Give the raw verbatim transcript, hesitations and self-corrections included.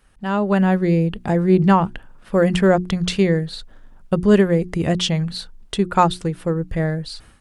Now when I read, I read not, for interrupting tears obliterate the etchings, too costly for repairs.